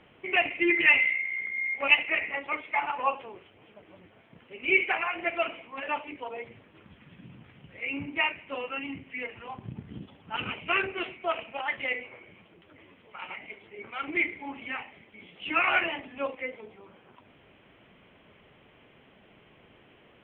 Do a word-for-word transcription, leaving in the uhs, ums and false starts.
invencibles, pueden ser esos calabozos. Venid a de consuelo si podéis. Venga todo el infierno, arrasando estos valles, para que teman mi furia y lloren lo que yo lloro.